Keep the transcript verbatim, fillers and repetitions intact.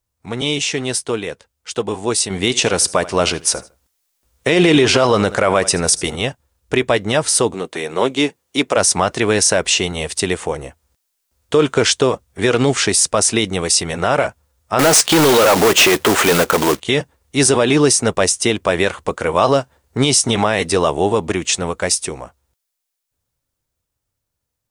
Мне еще не сто лет, чтобы в восемь вечера спать ложиться». Элли лежала на кровати на спине, приподняв согнутые ноги и просматривая сообщения в телефоне. Только что, вернувшись с последнего семинара, она скинула рабочие туфли на каблуке и завалилась на постель поверх покрывала, не снимая делового брючного костюма.